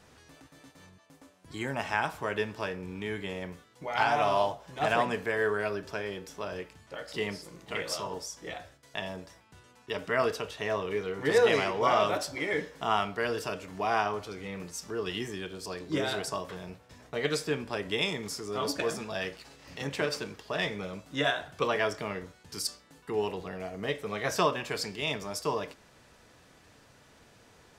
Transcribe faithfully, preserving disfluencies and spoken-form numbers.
year and a half where I didn't play a new game wow. at all. Nothing. And I only very rarely played like Dark Souls games Dark Halo. Souls. Yeah. And yeah, barely touched Halo either, which really? is a game I love. Wow, that's weird. Um, barely touched WoW, which is a game that's really easy to just like lose yeah. yourself in. Like I just didn't play games because I just okay. wasn't like interested in playing them. Yeah. But like I was going to school to learn how to make them. Like I still had interest in games, and I still like